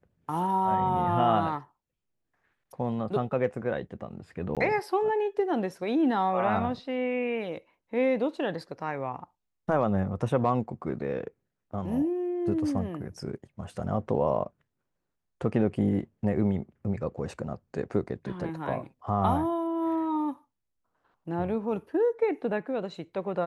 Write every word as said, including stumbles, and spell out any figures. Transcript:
タイに、はい。あこんなー。さんかげつぐらい行ってたんですけど、えー、そんなに行ってたんですか？いいな、羨ましい。はい。えー、どちらですか、タイは。タイはね、私はバンコクで、あうの、ずっと3ーん。ヶ月いましたね。あとは、時々ね、海、海が恋しくなって、プーケット行ったりとか、はいはい。はい。あー、なそうるほど。プーケットだけは私行ったこと